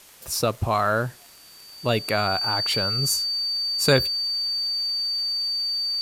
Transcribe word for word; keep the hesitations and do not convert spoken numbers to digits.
subpar like uh, actions. So if